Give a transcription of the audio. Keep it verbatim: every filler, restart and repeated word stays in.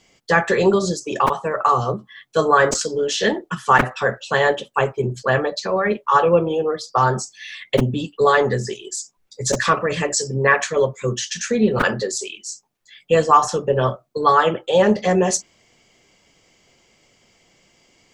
Doctor Ingalls is the author of The Lyme Solution, a five-part plan to fight the inflammatory autoimmune response and beat Lyme disease. It's a comprehensive and natural approach to treating Lyme disease. He has also been a Lyme and M S